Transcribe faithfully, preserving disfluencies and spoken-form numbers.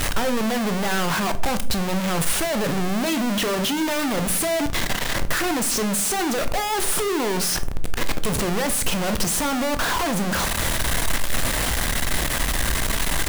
I remembered now how often and how fervently Lady Georgina had said, Coniston's sons are all fools. If the rest came up to Sambo, I was inclined